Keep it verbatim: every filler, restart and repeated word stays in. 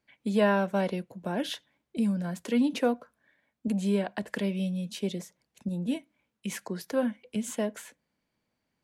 Я Варя Кубаш, и у нас тройничок, где откровение через книги, искусство и секс.